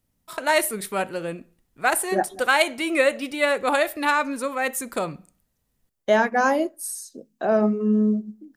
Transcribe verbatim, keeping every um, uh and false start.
Leistungssportlerin. Was sind ja. drei Dinge, die dir geholfen haben, so weit zu kommen? Ehrgeiz, ähm,